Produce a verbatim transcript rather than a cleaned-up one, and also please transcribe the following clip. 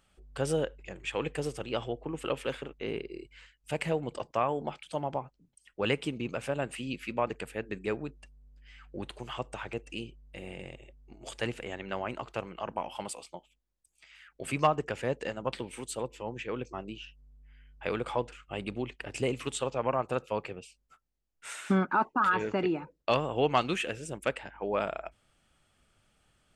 كذا يعني، مش هقول لك كذا طريقه، هو كله في الاول وفي الاخر آه، فاكهه ومتقطعه ومحطوطه مع بعض. ولكن بيبقى فعلا في في بعض الكافيهات بتجود وتكون حاطه حاجات ايه آه، مختلفه، يعني منوعين اكتر من اربع او خمس اصناف. وفي بعض الكافيهات انا بطلب الفروت سلطه، فهو مش هيقول لك ما عنديش، هيقول لك حاضر هيجيبوا لك، هتلاقي الفروت سلطه عباره عن ثلاث فواكه بس. مم، قطع على تخيل السريع. الفكره. اه هو ما عندوش اساسا فاكهه، هو